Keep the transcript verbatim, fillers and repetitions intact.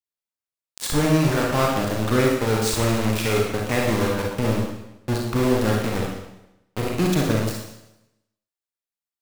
Swinging her pocket and grateful swinging shake the candy with the thing whose brooms are given. If each of them